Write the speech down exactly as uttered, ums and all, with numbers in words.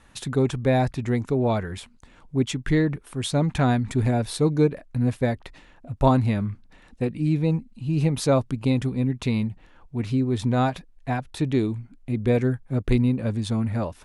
to go to Bath to drink the waters, which appeared for some time to have so good an effect upon him that even he himself began to entertain, what he was not apt to do, a better opinion of his own health.